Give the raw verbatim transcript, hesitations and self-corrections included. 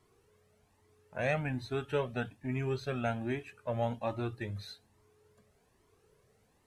I am in search of that universal language, among other things.